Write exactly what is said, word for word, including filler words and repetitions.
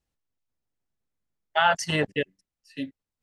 Ah, sí, es cierto. Sí.